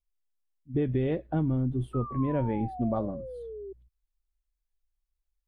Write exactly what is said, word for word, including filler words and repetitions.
Bebê amando sua primeira vez no balanço.